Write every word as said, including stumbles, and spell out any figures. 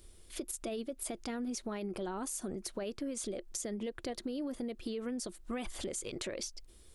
Fitzdavid set down his wine glass on its way to his lips and looked at me with an appearance of breathless interest.